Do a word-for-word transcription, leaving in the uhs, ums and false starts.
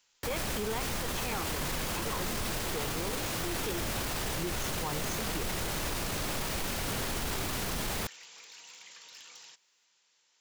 If elects the chairman and, generally speaking, meets twice a year.